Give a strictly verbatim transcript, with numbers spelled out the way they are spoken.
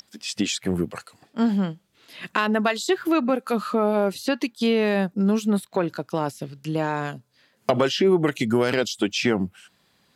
статистическим выборкам. Угу. А на больших выборках все-таки нужно сколько классов для... А большие выборки говорят, что чем